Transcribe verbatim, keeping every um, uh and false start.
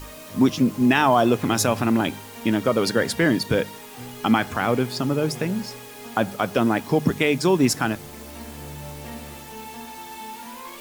which now I look at myself and I'm like, you know, God, that was a great experience, but am I proud of some of those things? I've, I've done like corporate gigs, all these kind of